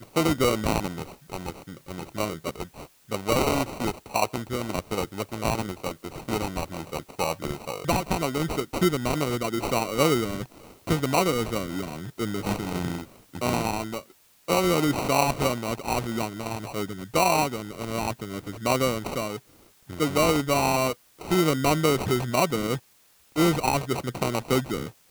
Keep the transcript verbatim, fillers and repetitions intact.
fully good on in this, on this, on this moment. But like, the veterans just talking to him, and I feel like looking at him is like just feeling nothing is like stop this. Uh, not kind of links it to the mother that I just saw earlier, because the mother is very young in this scene. Um, earlier we saw her and there's also young man holding a dog and interacting with his mother, and so the very that he remembers his mother is also this maternal figure.